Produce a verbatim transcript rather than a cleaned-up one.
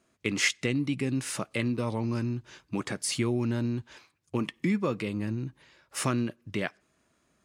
in ständigen Veränderungen, Mutationen und Übergängen von der